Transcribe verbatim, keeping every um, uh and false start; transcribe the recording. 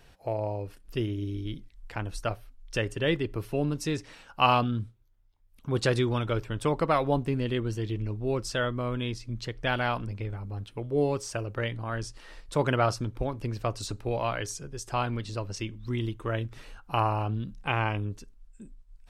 of the kind of stuff day to day, the performances, um, which I do want to go through and talk about. One thing they did was they did an award ceremony, so you can check that out, and they gave out a bunch of awards celebrating artists, talking about some important things about to support artists at this time, which is obviously really great. Um, and